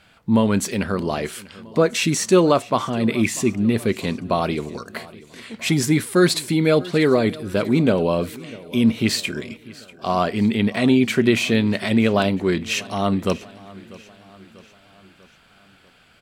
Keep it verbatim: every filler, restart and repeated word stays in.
moments in her life, but she still left behind a significant body of work. She's the first female playwright that we know of in history, uh, in, in any tradition, any language on the